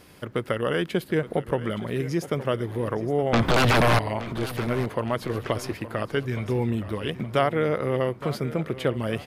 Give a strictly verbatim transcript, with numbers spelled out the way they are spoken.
Interpretărilor. Aici este o problemă. Există într-adevăr o înțelegere a gestionării informațiilor clasificate din două mii doi, dar cum se întâmplă cel mai